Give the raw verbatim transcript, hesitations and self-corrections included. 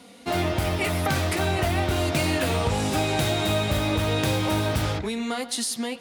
If I could ever get over, we might just make